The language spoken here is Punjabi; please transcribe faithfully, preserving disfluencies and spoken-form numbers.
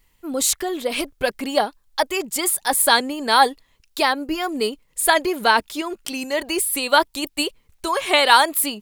ਮੁਸ਼ਕਲ ਰਹਿਤ ਪ੍ਰਕਿਰਿਆ ਅਤੇ ਜਿਸ ਆਸਾਨੀ ਨਾਲ ਕੈਮਬੀਅਮ ਨੇ ਸਾਡੇ ਵੈਕੀਊਮ ਕਲੀਨਰ ਦੀ ਸੇਵਾ ਕੀਤੀ ਤੋਂ ਹੈਰਾਨ ਸੀ।